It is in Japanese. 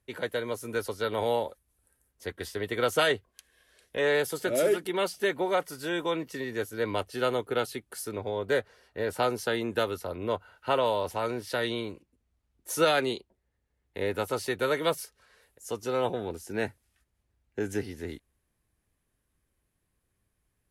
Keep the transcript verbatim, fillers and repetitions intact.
書いてありますんで、そちらの方、チェックしてみてください。えー、そして続きまして、はい、ごがつじゅうごにちにですね、町田のクラシックスの方で、えー、サンシャインダブさんのハローサンシャインツアーに、えー、出させていただきます。そちらの方もですね、えー、ぜひぜひ。